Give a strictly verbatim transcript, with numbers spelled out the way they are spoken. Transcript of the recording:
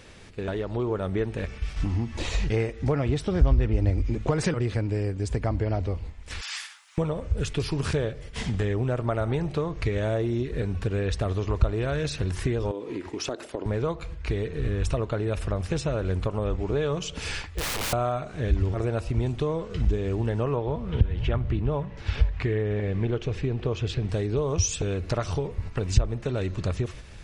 que haya muy buen ambiente. Uh-huh. eh, bueno, ¿y esto de dónde viene? ¿Cuál es el origen de, de este campeonato? Bueno, esto surge de un hermanamiento que hay entre estas dos localidades, El Ciego y Cusac-Formedoc, que eh, esta localidad francesa del entorno de Burdeos era el lugar de nacimiento de un enólogo, eh, Jean Pinot, que en mil ochocientos sesenta y dos eh, trajo precisamente la Diputación